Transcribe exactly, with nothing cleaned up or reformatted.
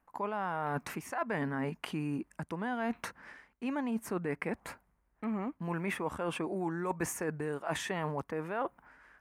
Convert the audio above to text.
כל התפיסה בעיניי, כי את אומרת, אם אני צודקת, mm-hmm. מול מישהו אחר שהוא לא בסדר, אשם, whatever,